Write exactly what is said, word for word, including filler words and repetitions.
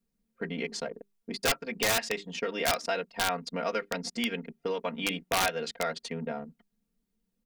pretty excited. We stopped at a gas station shortly outside of town so my other friend Steven could fill up on E eighty-five that his car is tuned on.